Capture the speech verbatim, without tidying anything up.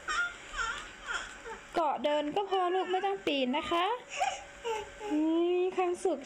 เกาะเดินก็พอลูกไม่ต้องปีนนะคะนี่ความสุข